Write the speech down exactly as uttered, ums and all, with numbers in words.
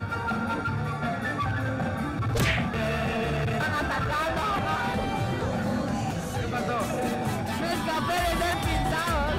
atacando. ¿Qué pasó? Me escapé de ser pintado.